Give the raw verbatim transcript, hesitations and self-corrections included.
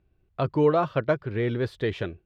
Akora Khattak railway station